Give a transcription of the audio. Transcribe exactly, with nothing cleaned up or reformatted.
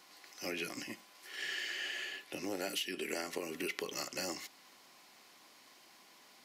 Oh, is that me? Don't know what that sealer down for. I've just put that down.